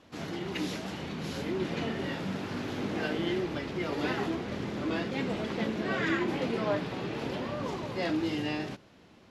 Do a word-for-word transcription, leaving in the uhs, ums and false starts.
ไม่เที่ยวไหมทำไมแก้มบอกว่าฉันแก้มนี่นะ